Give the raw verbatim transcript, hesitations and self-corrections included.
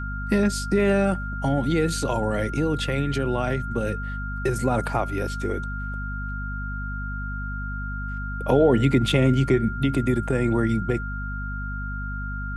Yes, yeah. Oh, yeah, it's all right. It'll change your life, but there's a lot of caveats to it. Or you can change. You can you can do the thing where you make